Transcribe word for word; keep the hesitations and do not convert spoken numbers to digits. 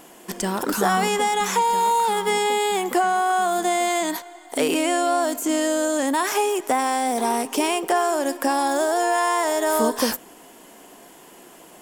I'm sorry that I haven't called in a year or two, and I hate that I can't go to Colorado.